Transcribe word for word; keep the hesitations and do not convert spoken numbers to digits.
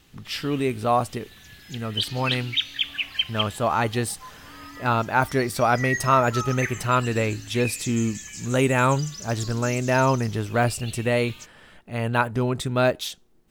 truly exhausted, you know, this morning. You know, so I just um, after so I made time. I just been making time today just to lay down. I just been laying down and just resting today, and not doing too much.